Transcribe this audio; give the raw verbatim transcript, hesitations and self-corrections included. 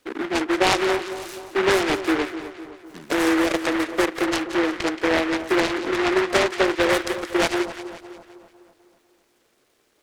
inolvidable y muy emotivo. Eh, de reconocer que no han sido en cuanto a emoción y momento pues de ver que efectivamente